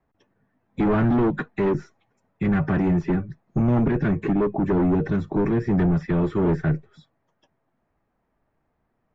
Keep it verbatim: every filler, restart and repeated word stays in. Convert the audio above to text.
Ivan Locke es, en apariencia, un hombre tranquilo cuya vida transcurre sin demasiados sobresaltos.